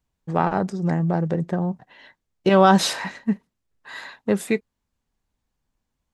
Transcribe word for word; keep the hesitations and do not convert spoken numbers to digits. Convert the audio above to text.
Vados, né, Bárbara? Então, eu acho, eu fico